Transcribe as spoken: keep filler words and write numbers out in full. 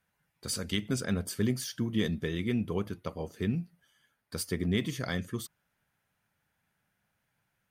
Das Ergebnis einer Zwillingsstudie in Belgien deutet darauf hin, dass der genetische Einfluss